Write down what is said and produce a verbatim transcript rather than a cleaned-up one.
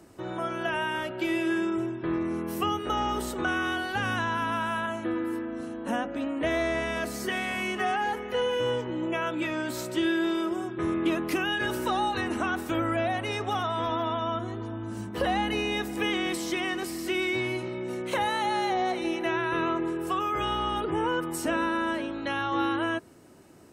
Like you for most of my life. Happiness ain't a thing I'm used to. You could have fallen hard for anyone. Plenty of fish in the sea. Hey, now for all of time.